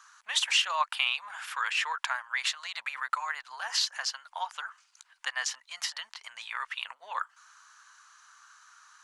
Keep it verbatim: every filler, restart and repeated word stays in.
Mister Shaw came, for a short time recently, to be regarded less as an author than as an incident in the European War.